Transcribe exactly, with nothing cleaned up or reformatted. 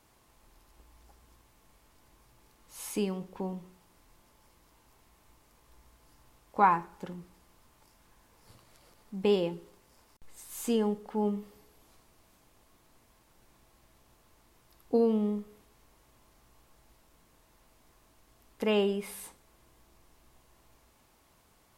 cinco, quatro, B, cinco, um, três,